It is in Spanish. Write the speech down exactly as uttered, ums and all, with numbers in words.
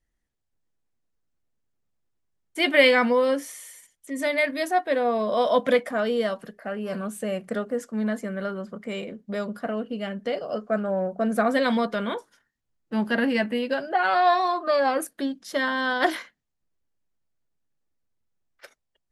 Sí, pero digamos, sí soy nerviosa, pero, o, o precavida, o precavida, no sé, creo que es combinación de los dos, porque veo un carro gigante, o cuando, cuando estamos en la moto, ¿no? Veo un carro gigante y digo, no, me vas a pichar.